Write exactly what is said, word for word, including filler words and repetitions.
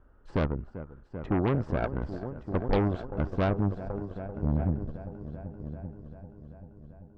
seven. To win sadness, oppose a sadness.